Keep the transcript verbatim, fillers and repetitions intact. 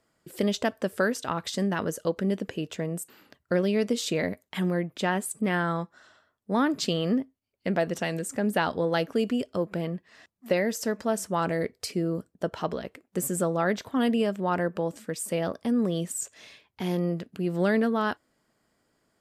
We finished up the first auction that was open to the patrons earlier this year, and we're just now launching, and by the time this comes out, will likely be open, their surplus water to the public. This is a large quantity of water both for sale and lease, and we've learned a lot.